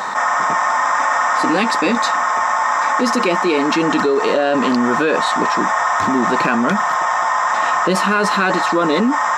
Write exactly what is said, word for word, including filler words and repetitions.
So the next bit is to get the engine to go um, in reverse, which will move the camera. This has had its run in